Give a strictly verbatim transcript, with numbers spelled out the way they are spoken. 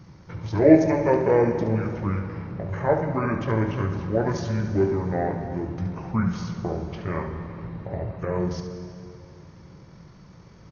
So it all, it's not that bad, it's only a three. I'm having rated ten out of ten because I want to see whether or not it will decrease from ten um, as